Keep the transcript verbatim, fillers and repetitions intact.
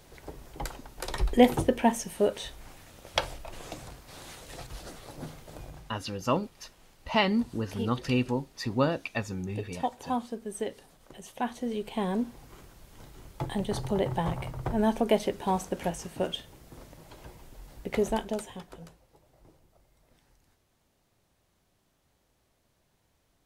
Lift the presser foot. As a result, Pen was Keep not able to work as a movie the top actor. Part of the zip as flat as you can and just pull it back, and that'll get it past the presser foot, because that does happen.